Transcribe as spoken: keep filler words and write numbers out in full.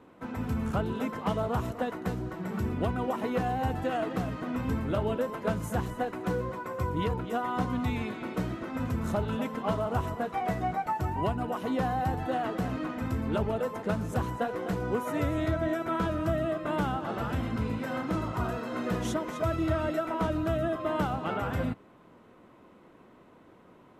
خليك على راحتك وانا وحياتك، لو ردت كنسحتك يتعبني. خليك على راحتك وانا وحياتك، لو ردت كنسحتك وسيب يا معلمة على عيني يا معلم، شمبانيا يا معلمة على عيني.